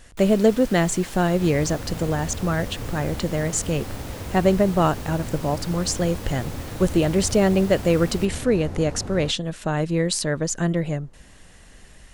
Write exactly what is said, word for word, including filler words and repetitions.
They had lived with Massey five years up to the last March prior to their escape, having been bought out of the Baltimore slave pen, with the understanding that they were to be free at the expiration of five years' service under him.